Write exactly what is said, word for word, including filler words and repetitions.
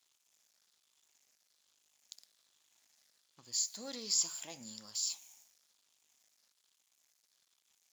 в истории сохранилось